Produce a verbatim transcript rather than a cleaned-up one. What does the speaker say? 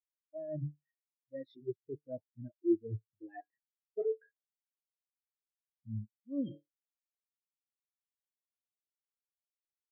and then she was picked up in an Uber black truck. Mm-hmm.